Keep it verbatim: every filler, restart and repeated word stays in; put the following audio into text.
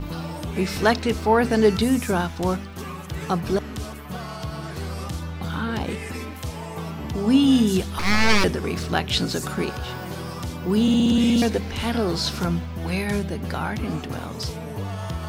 reflected forth in a dewdrop or a blade. High. We are the reflections of creation. We are the petals from where the garden dwells.